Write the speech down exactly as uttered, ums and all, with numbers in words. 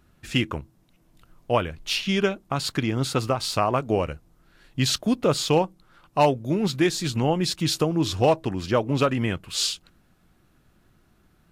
ficam: olha, tira as crianças da sala agora. Escuta só alguns desses nomes que estão nos rótulos de alguns alimentos.